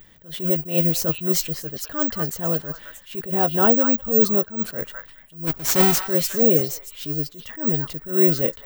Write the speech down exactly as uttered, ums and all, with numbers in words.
Till she had made herself mistress of its contents, however, she could have neither repose nor comfort, and with the sun's first rays she was determined to peruse it.